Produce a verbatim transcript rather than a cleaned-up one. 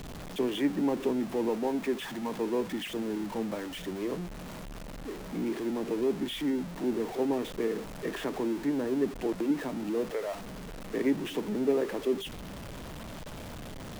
το ζήτημα των υποδομών και της χρηματοδότησης των ελληνικών πανεπιστημίων. Η χρηματοδότηση που δεχόμαστε εξακολουθεί να είναι πολύ χαμηλότερα, περίπου στο πενήντα τοις εκατό της